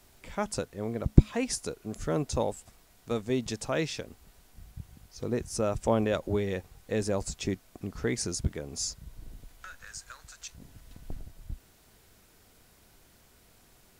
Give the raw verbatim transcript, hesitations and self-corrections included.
cut it and we're going to paste it in front of the vegetation. So let's uh, find out where as altitude increases begins. As altitude.